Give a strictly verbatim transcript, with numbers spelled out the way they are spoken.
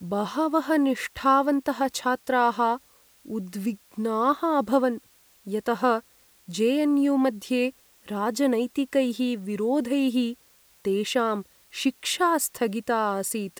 बहवः निष्ठावन्तः छात्राः उद्विग्नाः अभवन् यतः जे एन् यू मध्ये राजनैतिकैः विरोधैः तेषां शिक्षा स्थगिता आसीत्।